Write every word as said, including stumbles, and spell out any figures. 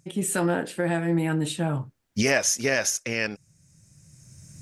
Thank you so much for having me on the show. Yes, yes. And